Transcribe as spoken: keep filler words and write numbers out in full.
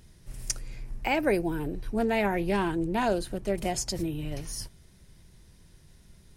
Everyone, when they are young, knows what their destiny is.